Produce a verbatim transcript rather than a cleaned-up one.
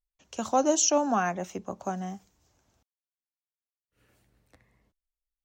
که خودش رو معرفی بکنه.